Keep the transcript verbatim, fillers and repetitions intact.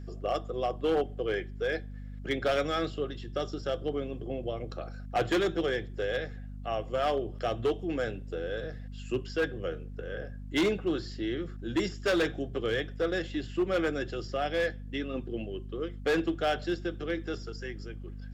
dat la două proiecte prin care noi am solicitat să se aprobe în drumul bancar. Acele proiecte aveau ca documente subsecvente, inclusiv listele cu proiectele și sumele necesare din împrumuturi pentru ca aceste proiecte să se execute.